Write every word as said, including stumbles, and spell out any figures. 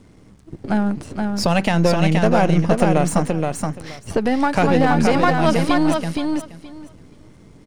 Evet, evet. Sonra kendi Sonra örneğimi kendi de verdim, hatırlarsan. hatırlarsan. İşte benim aklıma, yani, benim aklıma film, film, film